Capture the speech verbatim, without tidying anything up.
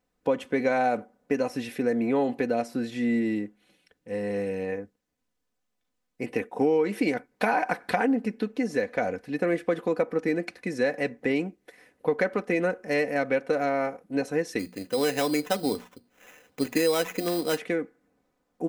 Pode pegar pedaços de filé mignon, pedaços de é, entrecô, enfim, a, ca- a carne que tu quiser, cara. Tu literalmente pode colocar a proteína que tu quiser, é bem. Qualquer proteína é, é aberta a- nessa receita. Então é realmente a gosto. Porque eu acho que não. Acho que